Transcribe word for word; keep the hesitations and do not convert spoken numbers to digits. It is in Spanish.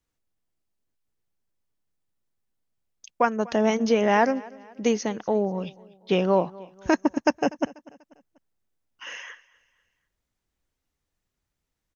Cuando te ven llegar, dicen, uy, llegó.